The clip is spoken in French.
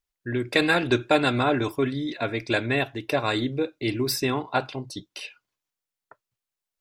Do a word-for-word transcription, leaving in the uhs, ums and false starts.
Le canal de Panama le relie avec la mer des Caraïbes et l'océan Atlantique.